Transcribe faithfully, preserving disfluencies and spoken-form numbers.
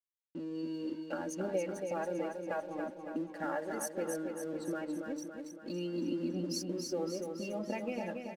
E as mulheres, claro, né, ficavam em casa esperando os maridos, e os, os homens que iam para a guerra.